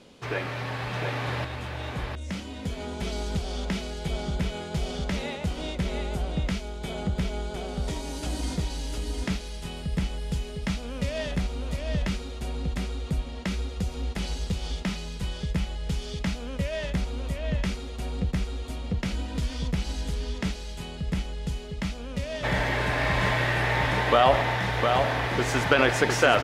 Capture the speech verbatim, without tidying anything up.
Thank you. Well, well, this has been a success.